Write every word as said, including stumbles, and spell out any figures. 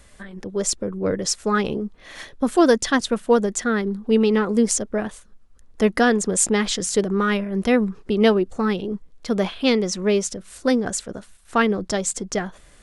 The whispered word is flying. Before the touch, before the time, we may not loose a breath. Their guns must smash us to the mire, and there be no replying, till the hand is raised to fling us for the final dice to death.